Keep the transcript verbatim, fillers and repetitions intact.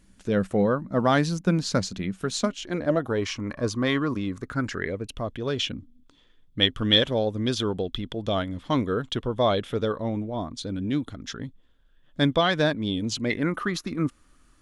Therefore arises the necessity for such an emigration as may relieve the country of its population, may permit all the miserable people dying of hunger to provide for their own wants in a new country, and by that means may increase the